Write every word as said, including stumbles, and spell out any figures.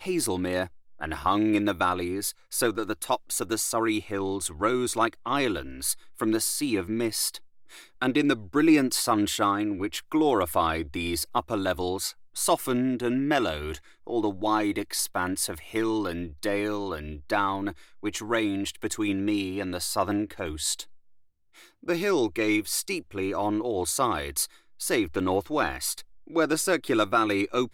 Hazelmere, and hung in the valleys so that the tops of the Surrey hills rose like islands from the sea of mist, and in the brilliant sunshine which glorified these upper levels, softened and mellowed all the wide expanse of hill and dale and down which ranged between me and the southern coast. The hill gave steeply on all sides, save the northwest, where the circular valley opened